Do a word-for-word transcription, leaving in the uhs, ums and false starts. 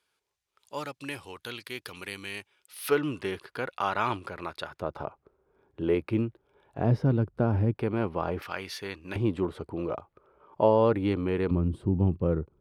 اور اپنے ہوٹل کے کمرے میں فلم دیکھ کر آرام کرنا چاہتا تھا، لیکن ایسا لگتا ہے کہ میں وائی فائی سے نہیں جڑ سکوں گا اور یہ میرے منصوبوں پر